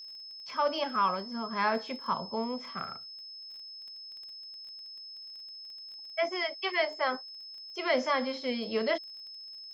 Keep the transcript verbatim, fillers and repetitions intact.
敲定好了之后还要去跑工厂，但是基本上基本上就是有的